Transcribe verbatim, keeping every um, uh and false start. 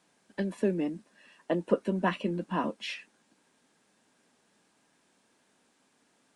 and thummim and put them back in the pouch.